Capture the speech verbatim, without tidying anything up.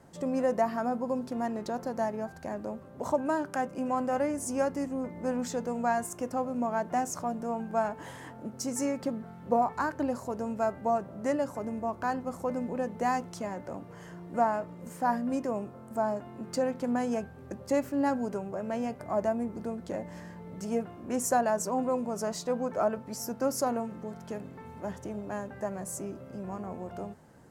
تو میره ده همه بگم که من نجات دریافت کردم. خب من قد ایمانداری زیادی رو برو شدم و از کتاب مقدس خواندم و چیزی که با عقل خودم و با دل خودم با قلب خودم او را درک کردم و فهمیدم و چرا که من یک طفل نبودم و من یک آدمی بودم که دیگه بیست سال از عمرم گذشته بود، حالا بیست و دو سالم بود که وقتی من به مسیح ایمان آوردم.